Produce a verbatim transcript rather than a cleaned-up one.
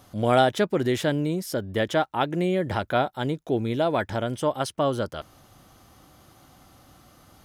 मळाच्या प्रदेशांनी सद्याच्या आग्नेय ढाका आनी कोमिला वाठारांचो आस्पाव जाता.